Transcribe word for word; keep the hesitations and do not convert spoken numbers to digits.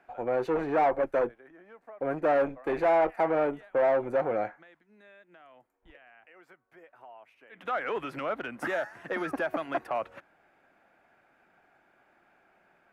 我们休息一下，我们等，我们等，等一下他们回来，我们再回来。No, there's no evidence. Yeah, it was definitely Todd.